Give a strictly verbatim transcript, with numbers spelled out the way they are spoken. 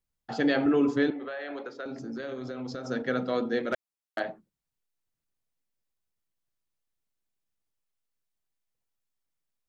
عشان يعملوا الفيلم بقى ايه متسلسل زي زي المسلسل كده، تقعد ايه مركز معاه.